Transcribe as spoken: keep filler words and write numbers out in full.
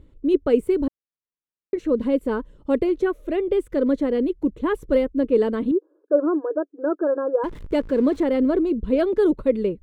मी पैसे भर शोधायचा हॉटेलच्या फ्रंट डेस्क कर्मचाऱ्यांनी कुठलाच प्रयत्न केला नाही तेव्हा मदत न करणाऱ्या त्या कर्मचाऱ्यांवर मी भयंकर उखडले.